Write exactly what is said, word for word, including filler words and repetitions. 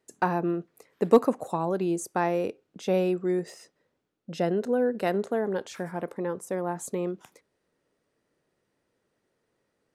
um, the Book of Qualities by J. Ruth Gendler, Gendler, I'm not sure how to pronounce their last name.